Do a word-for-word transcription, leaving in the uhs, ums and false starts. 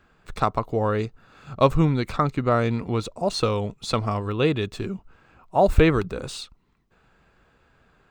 Kapakwari, of whom the concubine was also somehow related to, all favored this.